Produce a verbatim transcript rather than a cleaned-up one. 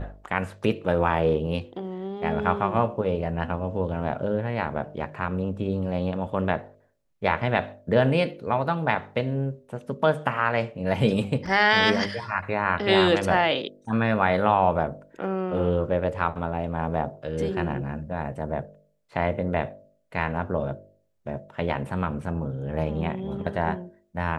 การสปริตไวๆอย่างนี้อือย่างเขาเขาก็คุมยกันนะเขาก็พูดกันแบบเออถ้าอยากแบบอยากทำจริงๆอะไรเงี้ยบางคนแบบอยากให้แบบเดือนนี้เราต้องแบบเป็นซูเปอร์สตาร์เลยอะไรอย่างงี้ ฮ่า บางทีมันยากยากเออยากไม่แบใช่บถ้าไม่ไหวรอแบบอืเออไปมไปทำอะไรมาแบบเออจริงขนาดนั้นก็อาจจะแบบใช้เป็นแบบการอัพโหลดแบบแบบขยันสม่ำเสมออะไรอืเงี้ยมันก็จะมได้